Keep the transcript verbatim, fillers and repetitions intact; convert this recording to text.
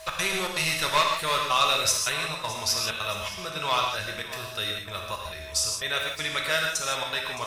تقييم به تبارك وتعالى نستعين. اللهم صل على محمد وعلى اهل بيته الطيبين الطاهرين. مستمعينا في كل مكان، السلام عليكم